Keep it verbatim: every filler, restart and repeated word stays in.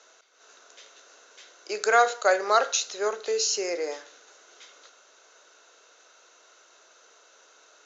игра в кальмар четвертая серия